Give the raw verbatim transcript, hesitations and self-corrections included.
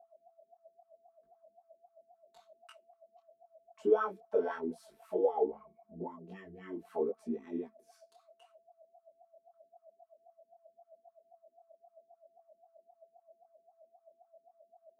Twelve times four will give you forty-eight.